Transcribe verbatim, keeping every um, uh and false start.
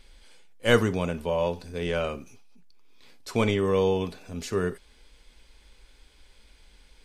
everyone involved. The uh, twenty-year-old, I'm sure